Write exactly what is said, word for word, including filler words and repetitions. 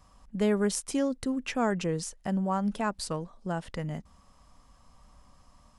There were still two charges and one capsule left in it.